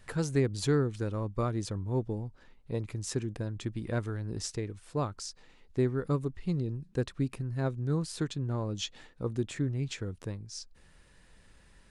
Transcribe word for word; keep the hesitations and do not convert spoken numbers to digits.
Because they observed that all bodies are mobile, and considered them to be ever in a state of flux, they were of opinion that we can have no certain knowledge of the true nature of things.